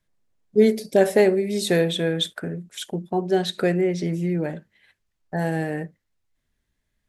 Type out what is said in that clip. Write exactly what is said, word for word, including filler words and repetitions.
Oui, tout à fait. Oui, oui, je, je, je, co- je comprends bien, je connais, j'ai vu, ouais. Euh,